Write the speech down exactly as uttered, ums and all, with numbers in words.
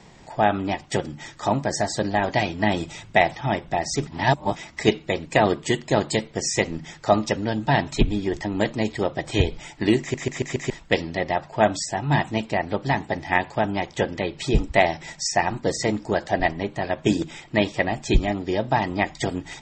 ความยากจนของประชาชนลาวได้ในแปดร้อยแปดสิบล้านคิดเป็น เก้าจุดเก้าเจ็ดเปอร์เซ็นต์ ของจำนวนบ้านที่มีอยู่ทั้งหมดในทั่วประเทศหรือเป็นระดับความสามารถในการลบล้างปัญหาความยากจนได้เพียงแต่ สามเปอร์เซ็นต์ กว่าเท่านั้นในแต่ละปีในขณะที่ยังเหลือบ้านยากจน